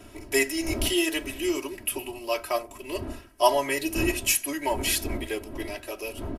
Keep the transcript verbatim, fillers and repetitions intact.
Dediğin iki yeri biliyorum, Tulum'la Cancun'u, ama Merida'yı hiç duymamıştım bile bugüne kadar.